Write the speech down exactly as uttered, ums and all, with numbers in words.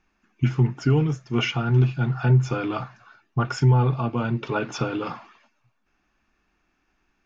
Die Funktion ist wahrscheinlich ein Einzeiler, maximal aber ein Dreizeiler.